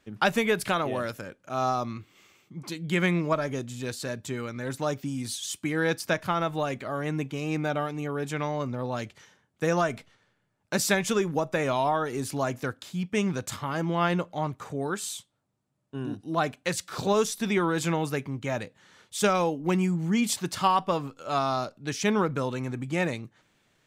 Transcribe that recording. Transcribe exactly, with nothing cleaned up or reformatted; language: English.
I think it's kind of yeah. worth it. Um, giving what I just said too, and there's like these spirits that kind of like are in the game that aren't in the original, and they're like, they like, essentially what they are is like they're keeping the timeline on course, mm. like as close to the original as they can get it. So when you reach the top of uh, the Shinra building in the beginning,